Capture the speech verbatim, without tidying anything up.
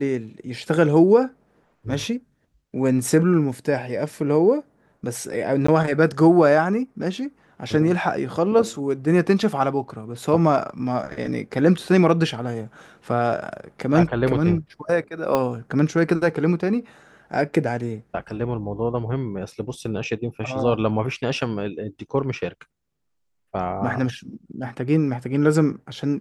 بالليل يشتغل هو، مم. ماشي، ونسيب له المفتاح يقفل هو، بس ان هو هيبات جوه يعني، ماشي، عشان مم. يلحق يخلص والدنيا تنشف على بكره. بس هو ما, ما يعني كلمته تاني ما ردش عليا. فكمان اكلمه كمان تاني. شويه كده، اه كمان شويه كده اكلمه تاني، اكد عليه. اكلمه، الموضوع ده مهم، اصل بص النقاشه دي ما فيهاش هزار، اه، لما ما فيش نقاشه م- ال- الديكور مش هيركب. ف ما احنا مش محتاجين محتاجين لازم عشان